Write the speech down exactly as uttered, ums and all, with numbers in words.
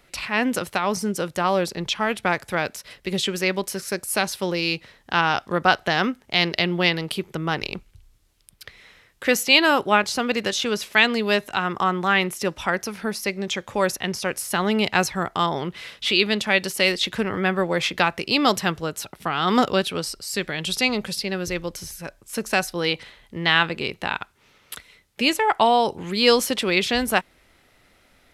tens of thousands of dollars in chargeback threats because she was able to successfully uh, rebut them and, and win and keep the money. Christina watched somebody that she was friendly with um, online steal parts of her signature course and start selling it as her own. She even tried to say that she couldn't remember where she got the email templates from, which was super interesting, and Christina was able to su- successfully navigate that. These are all real situations that